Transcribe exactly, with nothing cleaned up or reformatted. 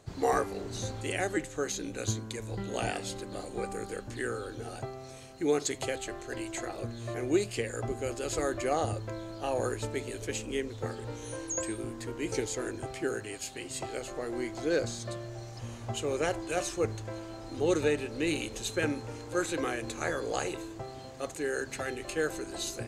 marvels. The average person doesn't give a blast about whether they're pure or not. He wants to catch a pretty trout, and we care because that's our job, our, speaking of the Fish and Game Department, to, to be concerned with the purity of species. That's why we exist. So that, that's what motivated me to spend virtually my entire life up there trying to care for this thing.